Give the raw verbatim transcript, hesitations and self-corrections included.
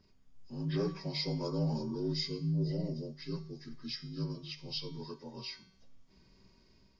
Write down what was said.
Un Jack transforme alors un Lawson mourant en vampire pour qu'il puisse finir l'indispensable réparation.